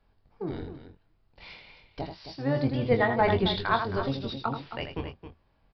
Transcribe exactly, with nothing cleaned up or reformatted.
Hm. Das würde diese langweilige Straße so richtig aufwecken.